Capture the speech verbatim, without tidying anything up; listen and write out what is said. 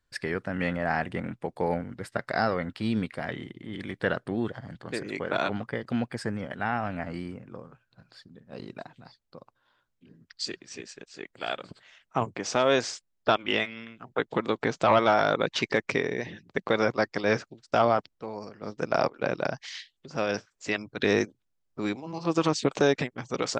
Es que yo también era alguien un poco destacado en química y, y literatura, entonces Sí, pues claro. como que como que se nivelaban ahí los ahí las, las- todo. Sí, sí, sí, sí, claro. Aunque, sabes, también recuerdo que estaba la, la chica que, ¿te acuerdas? La que les gustaba a todos los del aula, la, tú sabes, siempre tuvimos nosotros la suerte de que en nuestros